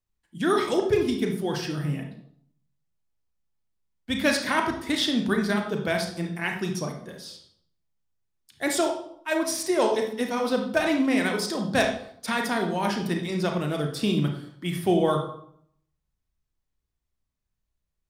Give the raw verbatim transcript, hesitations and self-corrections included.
You're hoping he can force your hand. Because competition brings out the best in athletes like this. And so I would still, if, if I was a betting man, I would still bet Ty Ty Washington ends up on another team before